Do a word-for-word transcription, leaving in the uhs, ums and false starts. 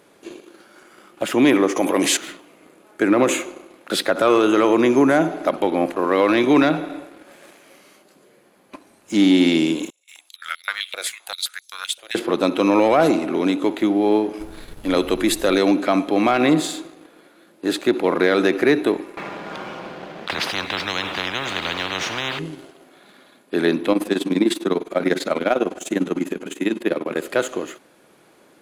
asumir los compromisos. Pero no hemos rescatado, desde luego, ninguna, tampoco hemos prorrogado ninguna. Y el agravio que resulta respecto de Asturias, por lo tanto, no lo hay. Lo único que hubo en la autopista León-Campomanes es que por Real Decreto trescientos noventa y dos del año dos mil, el entonces ministro Arias Salgado, siendo vicepresidente Álvarez Cascos,